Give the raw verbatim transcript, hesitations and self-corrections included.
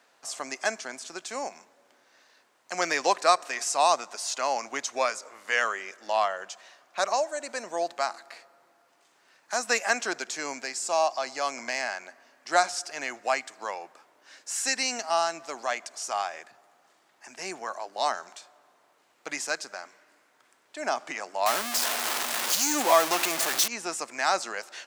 from the entrance to the tomb. And when they looked up, they saw that the stone, which was very large, had already been rolled back. As they entered the tomb, they saw a young man dressed in a white robe, sitting on the right side, and they were alarmed. But he said to them, "Do not be alarmed. You are looking for Jesus of Nazareth,